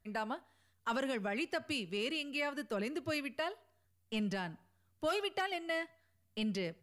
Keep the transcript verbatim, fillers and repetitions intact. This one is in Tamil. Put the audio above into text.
வேண்டாமா? அவர்கள் வழி தப்பி வேறு எங்கேயாவது தொலைந்து போய்விட்டால் என்றான். போய்விட்டால் என்ன என்று